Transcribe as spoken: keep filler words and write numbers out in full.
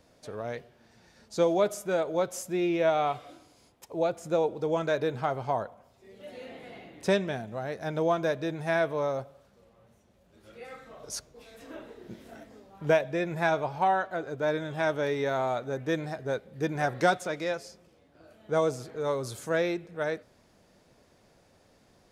right? So what's the what's the uh, what's the the one that didn't have a heart? Tin Man, right? And the one that didn't have a that didn't have a heart, uh, that didn't have a uh, that didn't ha that didn't have guts, I guess. That was that was afraid, right?